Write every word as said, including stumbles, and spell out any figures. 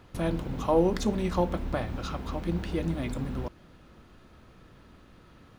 แฟนผมเขาช่วงนี้เขาแปลกๆนะครับเขาเพี้ยนๆยังไงก็ไม่รู้